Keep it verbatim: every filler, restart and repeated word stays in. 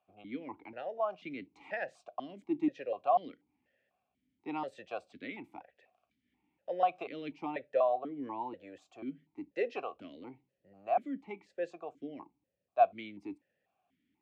New York are now launching a test of the digital dollar. They announced it just today, in fact. Unlike the electronic dollar we're all used to, the digital dollar never takes physical form. That means it's